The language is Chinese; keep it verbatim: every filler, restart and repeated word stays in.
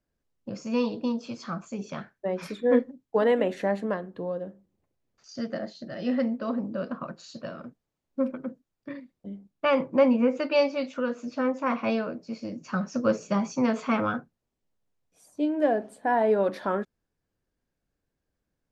有时间一定去尝试一下。对，其实国内美食还是蛮多的。是的，是的，有很多很多的好吃的。对，那那你在这边就除了吃川菜，还有就是尝试过其他新的菜吗？新的菜有尝